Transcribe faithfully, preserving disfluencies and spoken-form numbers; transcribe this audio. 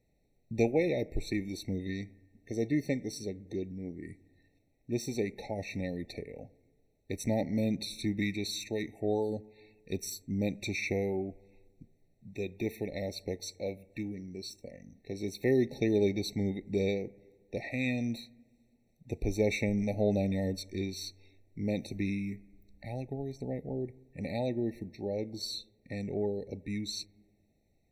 the way I perceive this movie, because I do think this is a good movie, this is a cautionary tale. It's not meant to be just straight horror. It's meant to show the different aspects of doing this thing. Because it's very clearly this movie, the the hand, the possession, the whole nine yards is meant to be, allegory is the right word? An allegory for drugs and or abuse.